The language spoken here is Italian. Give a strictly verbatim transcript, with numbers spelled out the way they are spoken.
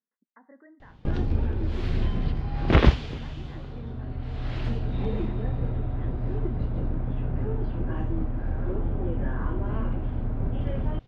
Ha frequentato